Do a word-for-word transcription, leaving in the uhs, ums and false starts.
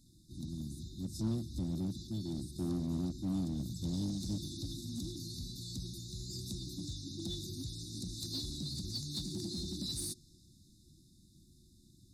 集まって踊ったりそういうものには大事。